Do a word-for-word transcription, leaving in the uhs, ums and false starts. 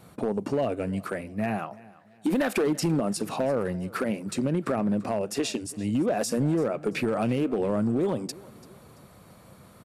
pull the plug on Ukraine now. Even after eighteen months of horror in Ukraine, too many prominent politicians in the U S and Europe appear unable or unwilling to